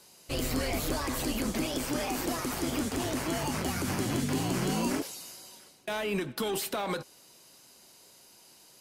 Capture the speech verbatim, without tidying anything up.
I ain't a ghost, I'm a